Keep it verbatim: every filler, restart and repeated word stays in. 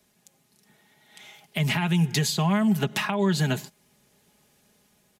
And having disarmed the powers and authorities,